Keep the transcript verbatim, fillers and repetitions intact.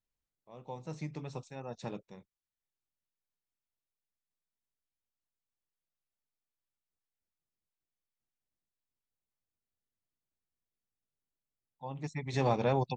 और कौन सा सीन तुम्हें सबसे ज्यादा अच्छा लगता है? कौन किसके पीछे भाग रहा है वो तो